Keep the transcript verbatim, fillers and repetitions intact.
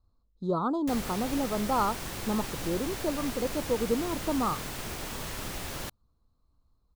யானை நம் கனவுல வந்தா நமக்கு பெரும் செல்வம் கிடைக்கப் போகுதுன்னு அர்த்தமா?